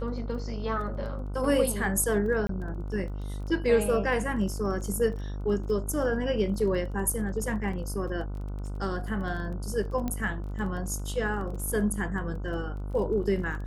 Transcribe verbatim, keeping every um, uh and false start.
东西都是一样的，都会产生热能。对，就比如说刚才像你说的，其实我我做的那个研究我也发现了，就像刚才你说的呃，他们就是工厂他们需要生产他们的货物对吗？